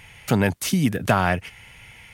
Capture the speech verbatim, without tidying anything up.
från en tid där